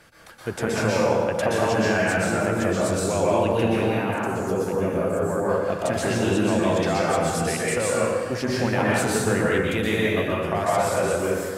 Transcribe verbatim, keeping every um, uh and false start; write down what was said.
potential a television ads and things like this as well, really going after the local government for potentially losing all these jobs in the state. So we should point out this is a very big beginning of the process with